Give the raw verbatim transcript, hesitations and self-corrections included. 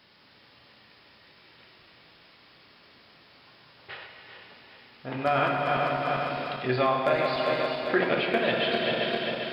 And that is our bass pretty much finished.